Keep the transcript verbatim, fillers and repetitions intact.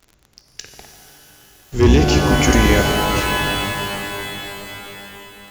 Великий кутюрье.